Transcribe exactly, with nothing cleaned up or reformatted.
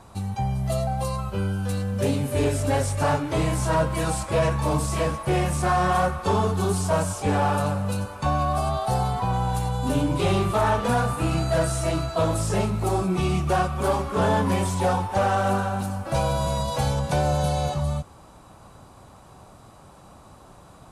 Bem vês nesta mesa, Deus quer com certeza a todos saciar. Ninguém vale a vida sem pão, sem comida, proclama este altar.